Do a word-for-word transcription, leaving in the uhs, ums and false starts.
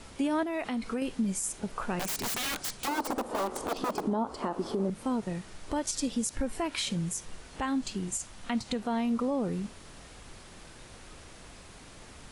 The honor and greatness of Christ is not due to the fact that he did not have a human father, but to his perfections, bounties, and divine glory.